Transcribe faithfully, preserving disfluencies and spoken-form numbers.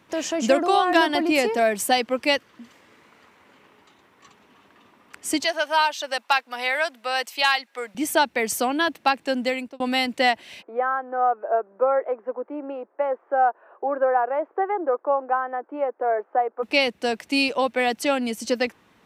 të shoqëruar. Ndërkohë nga ana tjetër, sa i përket Si që të thash edhe pak më herët, bëhet fjalë për disa personat, pak të deri në këto momente janë bërë ekzekutimi i pesë urdhër arresteve, ndërkohë nga ana tjetër, sa i përket këtij operacioni, siç edhe